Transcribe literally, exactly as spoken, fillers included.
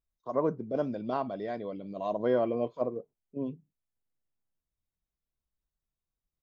خرجوا الدبانه من المعمل يعني، ولا من العربيه، ولا من الخرج؟ مم.